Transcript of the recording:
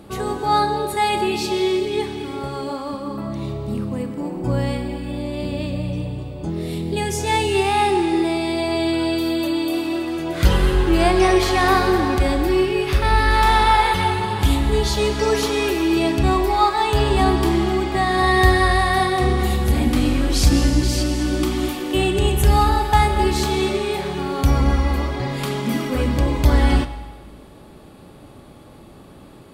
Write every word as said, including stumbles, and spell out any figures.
烛光在的时候，你会不会流下眼泪？月亮上的女孩，你是不是也和我一样孤单？在没有星星给你作伴的时候，你会不会